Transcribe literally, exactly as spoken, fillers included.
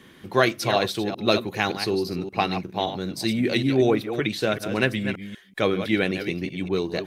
great ties to all the local councils and the planning departments. Are you are you always pretty certain whenever you go and view anything that you will get